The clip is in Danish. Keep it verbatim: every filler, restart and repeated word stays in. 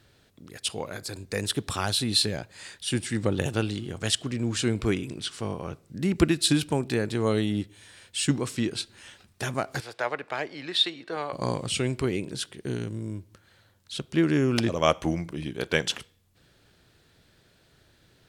jeg tror, at den danske presse især synes, vi var latterlige, og hvad skulle de nu synge på engelsk for? Og lige på det tidspunkt der, det var i syvogfirs, der var, altså, der var det bare illeset at, at synge på engelsk. Øhm, så blev det jo lidt... Og der var et boom af dansk